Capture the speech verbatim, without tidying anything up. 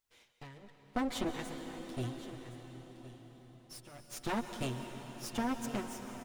and function as a key. Start stop key starts as